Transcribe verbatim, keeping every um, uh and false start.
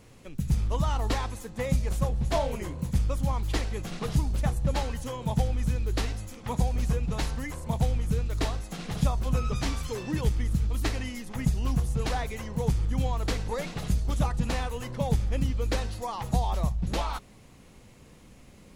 A lot of rappers today are so phony. That's why I'm kicking a true testimony to my homies in the jeeps, my homies in the streets, my homies in the clubs, shuffling the beats to real beats. I'm sick of these weak loops and raggedy roads. You want a big break? We'll talk to Natalie Cole and even then try harder. Why?